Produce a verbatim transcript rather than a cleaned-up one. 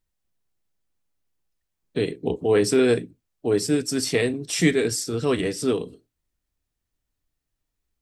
对，我我也是，我也是之前去的时候也是有